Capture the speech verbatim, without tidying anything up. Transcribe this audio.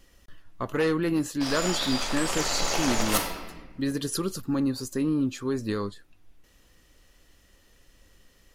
А проявления солидарности начинаются с очевидного. Без ресурсов мы не в состоянии ничего сделать.